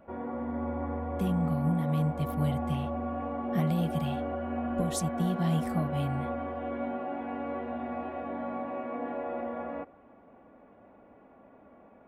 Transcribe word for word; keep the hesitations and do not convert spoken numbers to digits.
Tengo una mente fuerte, alegre, positiva y joven.